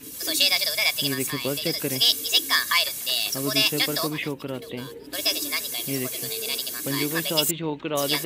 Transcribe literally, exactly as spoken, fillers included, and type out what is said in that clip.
そうシェーダーちょっと裏でやっていきます。はい、チェックです。次、異世界入るんで、そこでちょっとオーバーで取りたい選手何人かいるんで、ここちょっとね、狙いに行きます。はい、